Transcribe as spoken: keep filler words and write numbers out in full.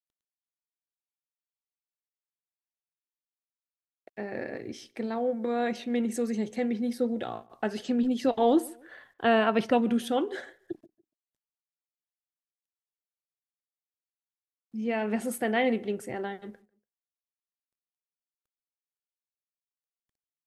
Äh, ich glaube, ich bin mir nicht so sicher. Ich kenne mich nicht so gut aus. Also ich kenne mich nicht so aus. Äh, aber ich glaube, du schon. Ja, was ist denn deine Lieblings-Airline?